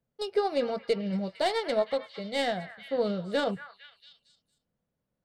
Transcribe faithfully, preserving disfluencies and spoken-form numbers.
に興味持ってるのもったいないね、若くてね。そう、じゃあ、